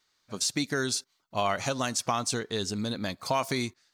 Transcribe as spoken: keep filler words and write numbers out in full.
of speakers. Our headline sponsor is a Minuteman Coffee.